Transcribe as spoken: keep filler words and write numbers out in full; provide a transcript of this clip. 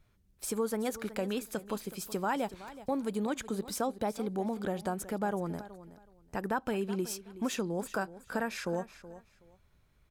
Всего за несколько месяцев после фестиваля он в одиночку записал пять альбомов гражданской обороны. Тогда появились «Мышеловка», «Хорошо».